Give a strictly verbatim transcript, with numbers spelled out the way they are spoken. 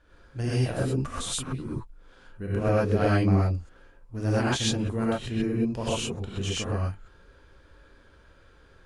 "May heaven prosper you," replied the dying man, with an accent of gratitude impossible to describe.